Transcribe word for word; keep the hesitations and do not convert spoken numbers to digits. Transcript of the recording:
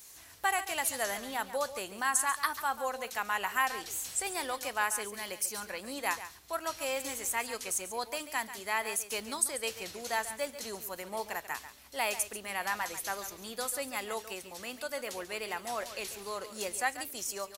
para que la ciudadanía vote en masa a favor de Kamala Harris. Señaló que va a ser una elección reñida, por lo que es necesario que se vote en cantidades que no se deje dudas del triunfo demócrata. La ex primera dama de Estados Unidos señaló que es momento de devolver el amor, el sudor y el sacrificio